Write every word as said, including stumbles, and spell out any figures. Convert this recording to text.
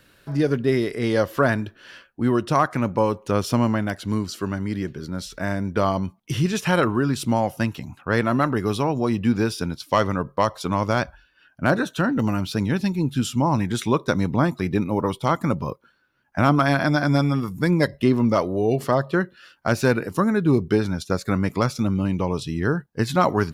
The other day, a, a friend, we were talking about uh, some of my next moves for my media business, and um, he just had a really small thinking, right? And I remember he goes, oh, well, you do this and it's five hundred bucks and all that. And I just turned to him and I'm saying, you're thinking too small. And he just looked at me blankly. He didn't know what I was talking about. And I'm and, and then the thing that gave him that whoa factor, I said, if we're going to do a business that's going to make less than a million dollars a year, it's not worth